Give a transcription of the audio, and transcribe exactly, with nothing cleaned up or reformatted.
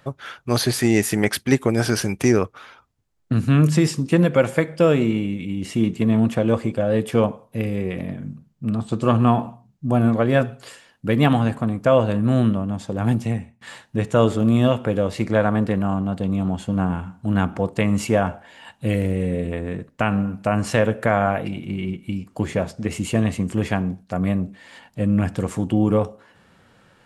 No sé si, si me explico en ese sentido. Ujú, sí, se entiende perfecto y, y sí, tiene mucha lógica. De hecho, eh, nosotros no, bueno, en realidad veníamos desconectados del mundo, no solamente de Estados Unidos, pero sí claramente no, no teníamos una, una potencia eh, tan, tan cerca y, y- y cuyas decisiones influyan también en nuestro futuro.